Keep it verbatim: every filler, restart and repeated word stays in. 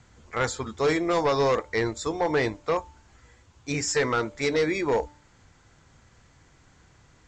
resultó innovador en su momento y se mantiene vivo.